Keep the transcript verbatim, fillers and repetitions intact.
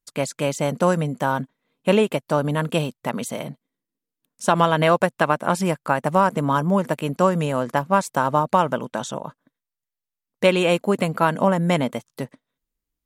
asiakaskeskeiseen toimintaan ja liiketoiminnan kehittämiseen. Samalla ne opettavat asiakkaita vaatimaan muiltakin toimijoilta vastaavaa palvelutasoa. Peli ei kuitenkaan ole menetetty.